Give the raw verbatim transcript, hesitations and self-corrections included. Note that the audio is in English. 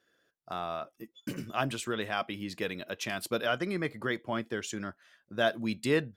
uh, I'm just really happy he's getting a chance. But I think you make a great point there, Sooner, that we did